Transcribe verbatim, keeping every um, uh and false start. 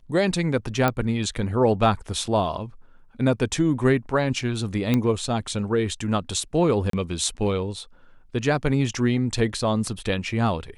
Granting that the Japanese can hurl back the Slav, and that the two great branches of the Anglo-Saxon race do not despoil him of his spoils, the Japanese dream takes on substantiality.